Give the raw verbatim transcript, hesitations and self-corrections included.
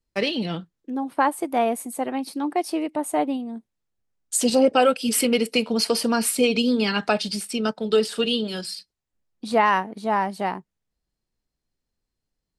Passarinho? Não faço ideia, sinceramente, nunca tive passarinho. Você já reparou que em cima eles têm como se fosse uma cerinha na parte de cima com dois furinhos? Já, já, já.